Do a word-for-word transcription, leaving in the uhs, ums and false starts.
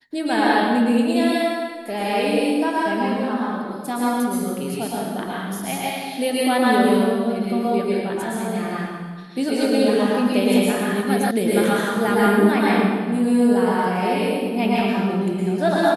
Nhưng mà mình nghĩ nhá, cái các cái môn học ở trong trường kỹ thuật của bạn nó sẽ liên quan nhiều đến công việc của bạn sau này làm. Ví dụ như mình là học kinh tế chẳng hạn, nếu mà để mà làm đúng ngành như là cái ngành học của mình thì nó rất là